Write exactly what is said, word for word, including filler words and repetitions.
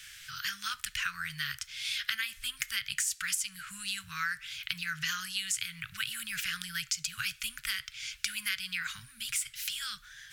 I love the power in that. And I think that expressing who you are and your values and what you and your family like to do, I think that doing that in your home makes it feel